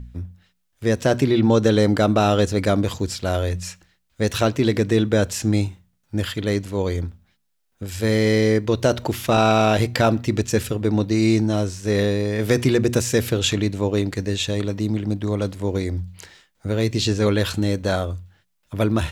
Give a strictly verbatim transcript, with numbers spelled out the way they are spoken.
ויצאתי ללמוד עליהם גם בארץ וגם בחוץ לארץ, והתחלתי לגדל בעצמי נחילי דבורים. ובאותה תקופה הקמתי בית ספר במודיעין, אז uh, הבאתי לבית הספר שלי דבורים, כדי שהילדים ילמדו על הדבורים, וראיתי שזה הולך נהדר. אבל